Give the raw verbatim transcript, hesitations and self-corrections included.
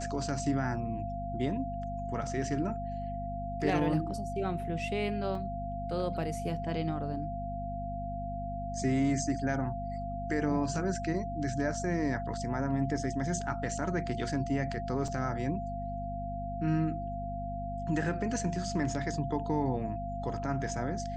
cosas iban bien, por así decirlo. Pero... Claro, las cosas iban fluyendo, todo parecía estar en orden. Sí, sí, claro. Pero ¿sabes qué? Desde hace aproximadamente seis meses, a pesar de que yo sentía que todo estaba bien, mm, de repente sentí esos mensajes un poco cortantes, ¿sabes?